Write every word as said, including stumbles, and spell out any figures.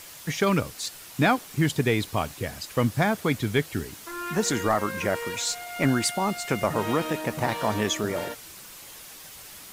Show notes. Now, here's today's podcast from Pathway to Victory. This is Robert Jeffress in response to the horrific attack on Israel.